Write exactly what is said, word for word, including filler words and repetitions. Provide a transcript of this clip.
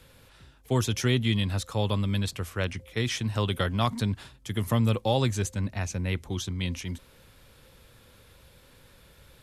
Forza Trade Union has called on the Minister for Education, Hildegard Naughton, to confirm that all existing S N A posts in mainstream